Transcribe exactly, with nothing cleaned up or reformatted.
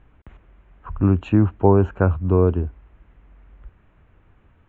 включи в поисках дори